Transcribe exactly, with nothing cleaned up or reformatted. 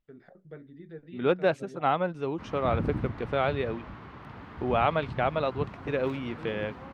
في الحقبه الجديده دي الواد انت ده اساسا ضيعت. عمل ذا ووتشر على فكره بكفاءه عاليه قوي. هو عمل عمل ادوار كتيره قوي في